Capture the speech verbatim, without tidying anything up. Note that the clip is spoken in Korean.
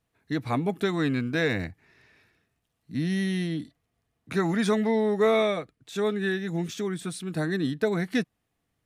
이게 반복되고 있는데 이 그러니까 우리 정부가 지원 계획이 공식적으로 있었으면 당연히 있다고 했겠죠.